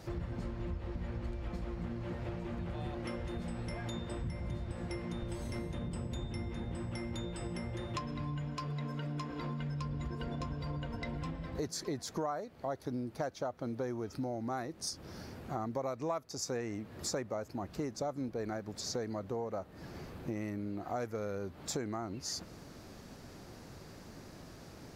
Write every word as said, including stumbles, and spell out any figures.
It's, it's great. I can catch up and be with more mates, um, but I'd love to see, see both my kids. I haven't been able to see my daughter in over two months.